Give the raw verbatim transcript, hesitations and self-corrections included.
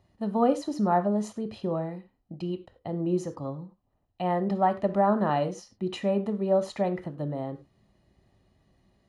The voice was marvelously pure, deep, and musical, and, like the brown eyes, betrayed the real strength of the man.